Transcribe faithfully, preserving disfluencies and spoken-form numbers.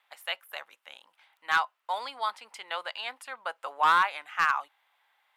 I sex everything, not only wanting to know the answer, but the why and how.